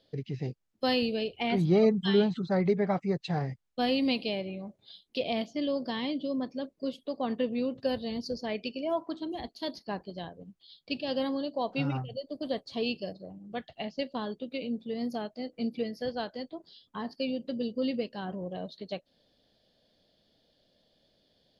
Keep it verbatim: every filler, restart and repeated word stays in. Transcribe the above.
तरीके से। वही वही तो ऐसे ये लोग आए। इन्फ्लुएंस सोसाइटी पे काफी अच्छा है। वही मैं कह रही हूँ कि ऐसे लोग आए जो मतलब कुछ तो कंट्रीब्यूट कर रहे हैं सोसाइटी के लिए, और कुछ हमें अच्छा सिखा के जा रहे हैं। ठीक है, अगर हम उन्हें कॉपी भी हाँ, करें तो कुछ अच्छा ही कर रहे हैं, बट ऐसे फालतू के इन्फ्लुएंस आते हैं, इन्फ्लुएंसर्स आते हैं, तो आज का यूथ तो बिल्कुल ही बेकार हो रहा है उसके चक्कर